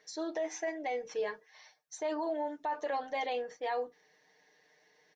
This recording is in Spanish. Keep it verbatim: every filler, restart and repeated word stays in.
su descendencia según un patrón de herencia autosómico.